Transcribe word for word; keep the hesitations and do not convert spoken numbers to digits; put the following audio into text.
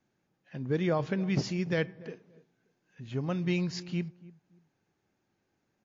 And very often we see that human beings keep